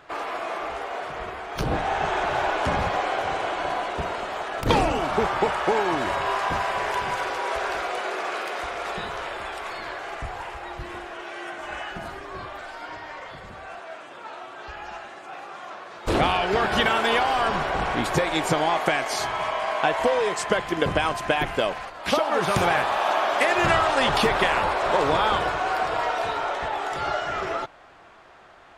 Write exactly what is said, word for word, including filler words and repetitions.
Oh, working on the arm. He's taking some offense. I fully expect him to bounce back, though. Shoulders on the mat. And an early kick out. Oh, wow.